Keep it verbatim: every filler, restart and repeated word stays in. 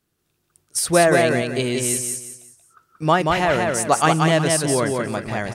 Swearing, Swearing is... My, my parents, parents, like, I, like, never I never swore in front of my parents.